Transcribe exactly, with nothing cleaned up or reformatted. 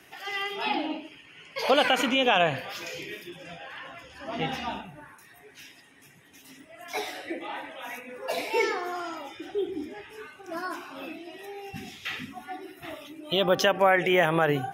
वो लत्ता सीधी कर रहा है। ये बच्चा पार्टी है हमारी।